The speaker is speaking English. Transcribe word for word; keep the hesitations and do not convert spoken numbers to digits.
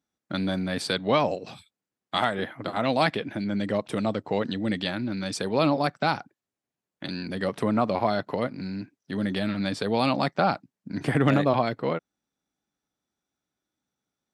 And then they said, well, I, I don't like it. And then they go up to another court and you win again. And they say, well, I don't like that. And they go up to another higher court and you win again. And they say, well, I don't like that. And go to another right. higher court.